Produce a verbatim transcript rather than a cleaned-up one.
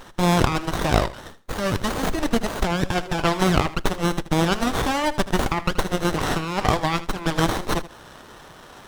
be on the show. So this is going to be the start of not only your opportunity to be on this show, but this opportunity to have a long-term relationship